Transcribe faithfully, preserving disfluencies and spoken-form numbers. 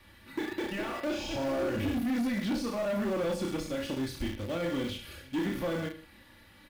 Yeah. Hard. Confusing just about everyone else who doesn't actually speak the language. You can find me